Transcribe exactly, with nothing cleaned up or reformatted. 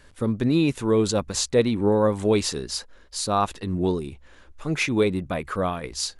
From beneath rose up a steady roar of voices, soft and woolly, punctuated by cries.